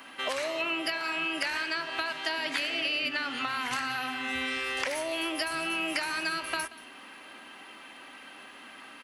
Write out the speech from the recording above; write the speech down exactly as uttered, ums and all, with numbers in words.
Om Gam Ganapataye Namaha. Om Gam Ganapataye